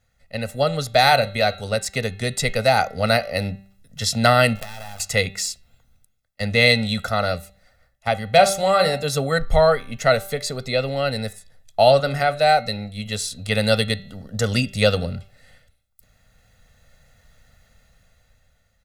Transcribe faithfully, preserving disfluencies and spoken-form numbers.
And if one was bad, I'd be like, well, let's get a good take of that. When I and just nine badass takes. And then you kind of have your best one, and if there's a weird part, you try to fix it with the other one. And if all of them have that, then you just get another good, delete the other one.